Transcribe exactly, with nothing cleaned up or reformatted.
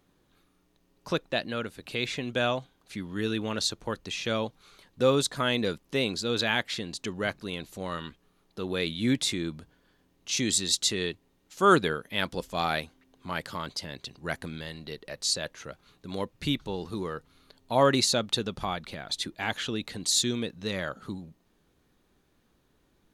Click that notification bell if you really want to support the show. Those kind of things, those actions directly inform the way YouTube chooses to further amplify my content and recommend it, et cetera. The more people who are already subbed to the podcast, who actually consume it there, who